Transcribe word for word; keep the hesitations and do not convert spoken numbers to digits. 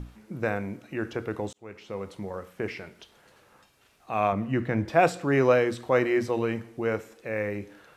than your typical switch, so it's more efficient. Um, you can test relays quite easily with a